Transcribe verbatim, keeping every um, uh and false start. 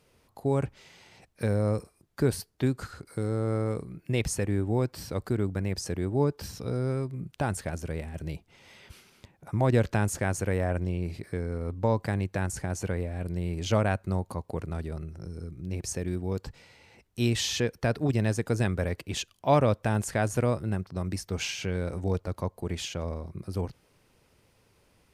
akkor köztük népszerű volt, a körökben népszerű volt táncházra járni. Magyar táncházra járni, balkáni táncházra járni, zsarátnok akkor nagyon népszerű volt. És tehát ugyanezek az emberek, és arra a táncházra, nem tudom, biztos voltak akkor is az